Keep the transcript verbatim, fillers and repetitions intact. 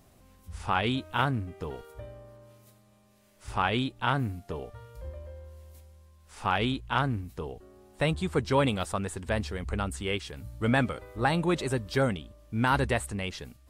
Fai anto. Fai anto. Fai anto. Thank you for joining us on this adventure in pronunciation. Remember, language is a journey, not a destination.